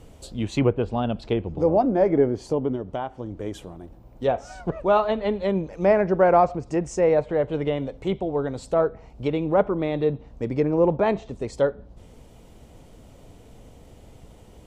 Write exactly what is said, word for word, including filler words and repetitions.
you see what this lineup's capable of. The one negative has still been their baffling base running. Yes. Well, and, and, and manager Brad Ausmus did say yesterday after the game that people were going to start getting reprimanded, maybe getting a little benched if they start